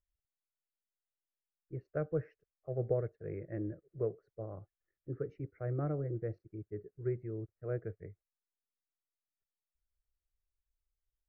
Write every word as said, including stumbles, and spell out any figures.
He established a laboratory in Wilkes-Barre, in which he primarily investigated radiotelegraphy.